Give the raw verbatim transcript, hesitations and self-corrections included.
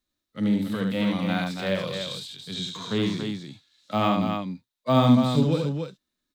I mean, for a game on that scale, it's just, it's just crazy. Um, um, um, so what, what